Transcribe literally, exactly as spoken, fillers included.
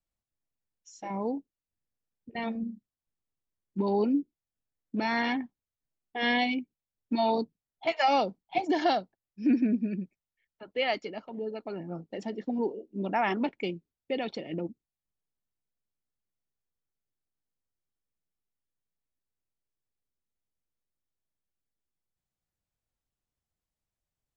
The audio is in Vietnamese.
Sáu, năm, bốn, ba, hai, một. Hết giờ, hết giờ. Thật tiếc là chị đã không đưa ra câu trả lời. Tại sao chị không lựa một đáp án bất kỳ? Biết đâu chị lại đúng.